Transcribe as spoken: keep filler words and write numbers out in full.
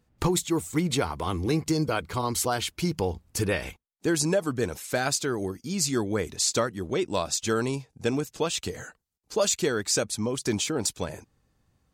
Post your free job on linkedin dot com slash people today. There's never been a faster or easier way to start your weight loss journey than with PlushCare. PlushCare accepts most insurance plans.